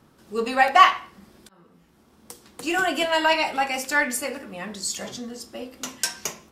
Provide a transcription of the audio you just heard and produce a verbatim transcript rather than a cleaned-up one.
We'll be right back. Um, you know, again, I like, like I started to say, look at me, I'm just stretching this bacon.